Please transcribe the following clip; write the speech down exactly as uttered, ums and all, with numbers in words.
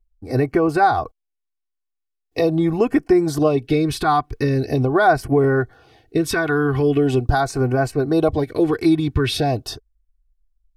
and it goes out. And you look at things like GameStop and, and the rest, where insider holders and passive investment made up like over eighty percent